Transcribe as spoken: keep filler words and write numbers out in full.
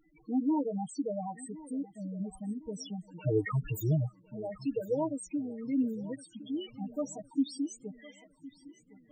Bonjour et merci d'avoir accepté euh, notre invitation. Avec grand plaisir. Alors tout d'abord, est-ce que vous voulez nous expliquer en quoi ça consiste ?